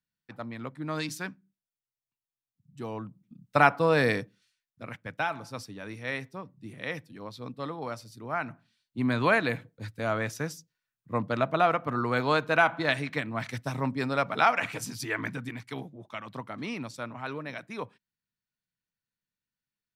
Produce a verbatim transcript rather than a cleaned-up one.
que también lo que uno dice, yo trato de, de respetarlo. O sea, si ya dije esto, dije esto. Yo voy a ser odontólogo, voy a ser cirujano. Y me duele este, a veces romper la palabra, pero luego de terapia es que no es que estás rompiendo la palabra, es que sencillamente tienes que buscar otro camino. O sea, no es algo negativo.